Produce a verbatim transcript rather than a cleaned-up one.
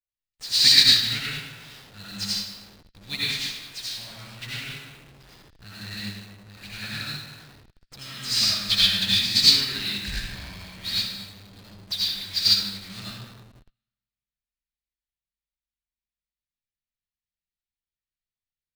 to six hundred, and width to five hundred, and then again, don't understand the changes, it's already far reasonable not to be concerned with that.